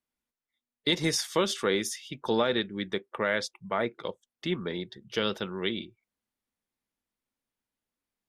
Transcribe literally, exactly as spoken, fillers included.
In his first race he collided with the crashed bike of teammate Jonathan Rea.